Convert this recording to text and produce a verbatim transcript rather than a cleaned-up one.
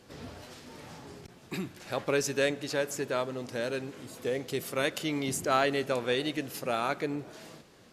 Herr Präsident, geschätzte Damen und Herren! Ich denke, Fracking ist eine der wenigen Fragen,